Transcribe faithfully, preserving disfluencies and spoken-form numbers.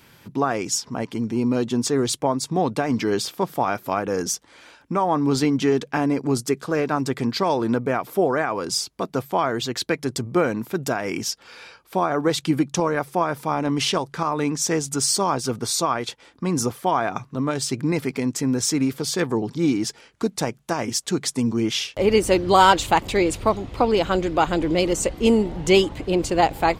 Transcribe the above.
blaze, making the emergency response more dangerous for firefighters. No one was injured and it was declared under control in about four hours, but the fire is expected to burn for days. Fire Rescue Victoria firefighter Michelle Carling says the size of the site means the fire, the most significant in the city for several years, could take days to extinguish. It is a large factory. It's probably one hundred by one hundred metres, so in deep into that factory.